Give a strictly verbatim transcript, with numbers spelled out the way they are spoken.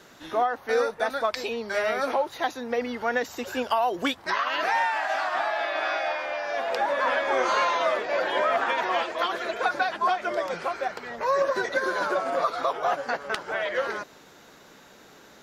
Garfield basketball team, man. Coach hasn't made me run a sixteen all week, man. Come back, boy. Come make a comeback, man.